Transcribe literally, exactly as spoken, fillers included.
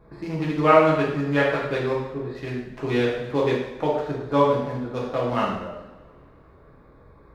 jest indywidualna decyzja każdego, który się czuje człowiek pokrzywdzony tym, że dostał mandat.